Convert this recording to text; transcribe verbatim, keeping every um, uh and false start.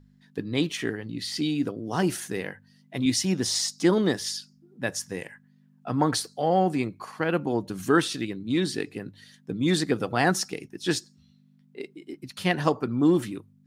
the nature and you see the life there and you see the stillness that's there amongst all the incredible diversity in music and the music of the landscape. It's just, it, it can't help but move you.